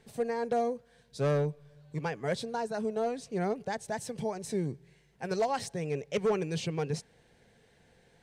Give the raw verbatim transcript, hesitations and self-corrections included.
Fernando. So we might merchandise that, who knows, you know, that's, that's important too. And the last thing, and everyone in this room understands,